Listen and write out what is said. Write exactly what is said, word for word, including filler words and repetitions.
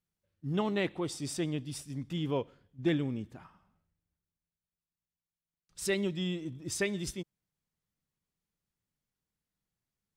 Non è questo il segno distintivo dell'unità. Segno, di, segno distintivo